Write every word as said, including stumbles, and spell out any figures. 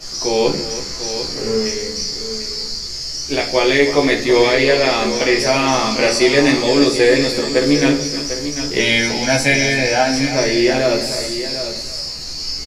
Scott, la cual cometió ahí a la empresa Brasil en el módulo C de nuestro terminal eh, una serie de daños ahí a las